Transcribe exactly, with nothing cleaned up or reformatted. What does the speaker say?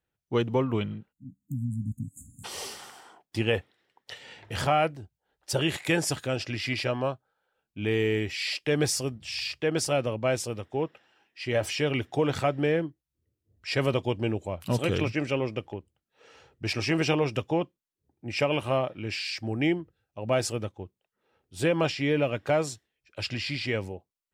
וייד בולדווין. תראה, אחד, צריך כן שחקן שלישי שמה, ל-שתים עשרה עד ארבע עשרה דקות, שיאפשר לכל אחד מהם שבע דקות מנוחה. שחק okay. שלושים ושלוש דקות. ב-שלושים ושלוש דקות נשאר לך ל-שמונים, ארבע עשרה דקות. זה מה שיהיה לרכז השלישי שיבוא.